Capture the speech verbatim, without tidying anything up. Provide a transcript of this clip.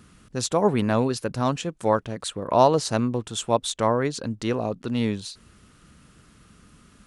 The store we know is the Township Vortex, where all assemble to swap stories and deal out the news.